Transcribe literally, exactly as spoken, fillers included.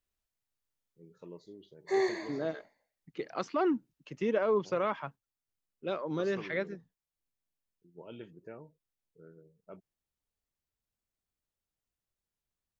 ما بيخلصوش يعني، اصلا فلوسها. لا ك... اصلا كتير قوي اه بصراحه. لا امال إيه الحاجات. اصلا المؤلف بتاعه آه،